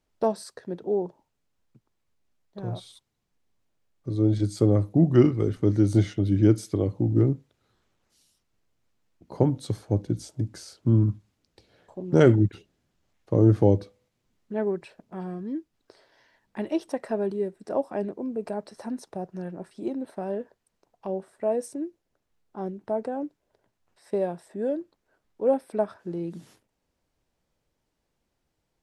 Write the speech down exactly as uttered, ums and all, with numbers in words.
Dosk mit O. Ja. Das, also wenn ich jetzt danach google, weil ich wollte jetzt nicht natürlich jetzt danach googeln, kommt sofort jetzt nichts. Hm. Na Komisch. gut, fahren wir fort. Na gut. Ähm, ein echter Kavalier wird auch eine unbegabte Tanzpartnerin auf jeden Fall aufreißen, anbaggern, verführen oder flachlegen.